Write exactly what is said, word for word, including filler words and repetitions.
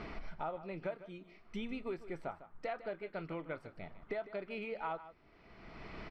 आप अपने घर की टीवी को इसके साथ टैप करके कंट्रोल कर सकते हैं। टैप करके ही आप